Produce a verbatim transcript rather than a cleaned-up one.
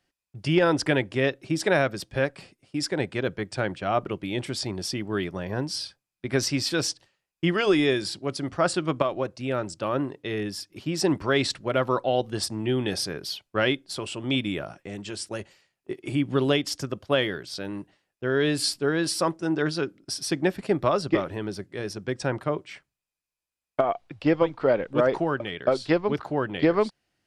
Deion's going to get, he's going to have his pick. He's going to get a big-time job. It'll be interesting to see where he lands because he's just, he really is. What's impressive about what Deion's done is he's embraced whatever all this newness is, right? Social media and just like, he relates to the players and there is, there is something, there's a significant buzz about him as a, as a big-time coach. Uh, give him credit, with right? With coordinators. Uh, give him, with coordinators. Give him